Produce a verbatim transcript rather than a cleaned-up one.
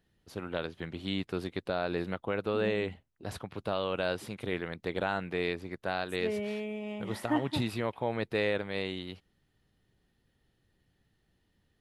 celulares bien viejitos y qué tales. Me acuerdo Ujú. de las computadoras increíblemente grandes y qué tales. Me Sí. gustaba muchísimo cómo meterme y